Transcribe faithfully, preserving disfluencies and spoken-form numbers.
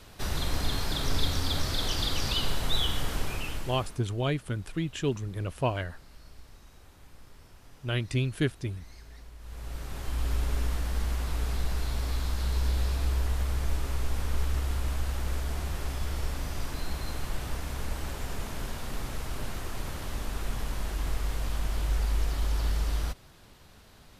Lost his wife and three children in a fire. nineteen fifteen.